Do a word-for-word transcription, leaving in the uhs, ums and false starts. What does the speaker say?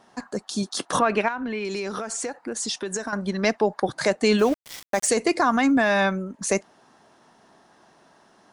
qui, qui programme les, les recettes, là, si je peux dire, entre guillemets, pour, pour traiter l'eau. Fait que ça a été quand même... Euh, ça a été